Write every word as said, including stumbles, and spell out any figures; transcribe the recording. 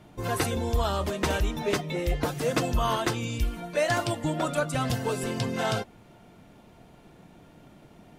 Kasimuwa bwengali pete ate mumani Bera mugumu totya mukozi muna